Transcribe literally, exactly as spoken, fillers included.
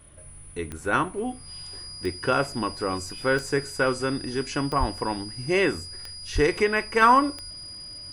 Example: the customer transferred six thousand Egyptian pounds from his checking account